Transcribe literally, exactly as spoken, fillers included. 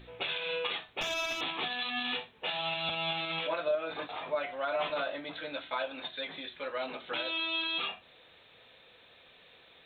One of those, it's like right on the, in between the five and the six, you just put it right on the fret.